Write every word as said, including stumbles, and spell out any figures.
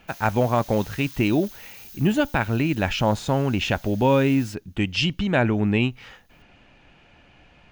avons rencontré Théo. Il nous a parlé de la chanson Les Chapeaux Boys, de J P Maloney.